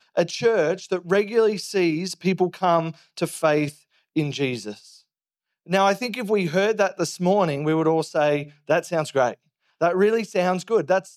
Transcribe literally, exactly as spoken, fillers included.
a church that regularly sees people come to faith in Jesus. Now, I think if we heard that this morning, we would all say, that sounds great. That really sounds good. That's